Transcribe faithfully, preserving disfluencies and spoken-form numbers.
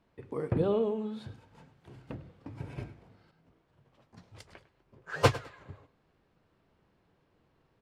Where it goes.